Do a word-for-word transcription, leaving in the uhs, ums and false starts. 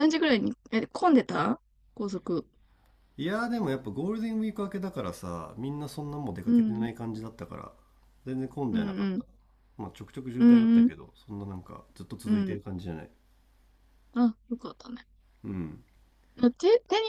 何時ぐらいに、え、混んでた高速？いやーでもやっぱゴールデンウィーク明けだからさ、みんなそんなもう出かけてなうん。い感じだったから、全然混んうんではなかった。まあちょくちょく渋うん。滞だっうんうん。たけど、そんななんかずっと続いてるうん。感じじゃない。あ、よかったね。うん。テ、テ